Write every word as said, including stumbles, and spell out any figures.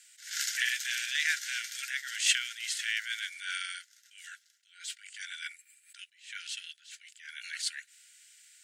And uh, they had uh, one heck of a show in East Haven and uh, over last weekend, and then there'll be shows all this weekend and next week.